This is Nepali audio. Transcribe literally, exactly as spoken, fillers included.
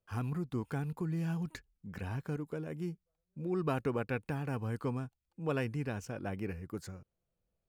हाम्रो दोकानको लेआउट ग्राहकहरूका लागि मूल बाटोबाट टाढा भएकोमा मलाई निराशा लागिरहेको छ।